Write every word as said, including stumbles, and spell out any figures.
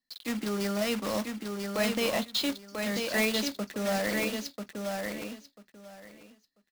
Jubilee label, Jubilee where label, they achieved where their they greatest popularity. Greatest popularity.